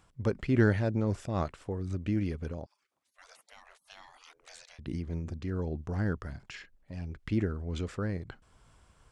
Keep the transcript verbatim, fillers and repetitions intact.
But Peter had no thought for the beauty of it all. For the Spirit of Pharaoh had visited even the dear old briar patch, and Peter was afraid.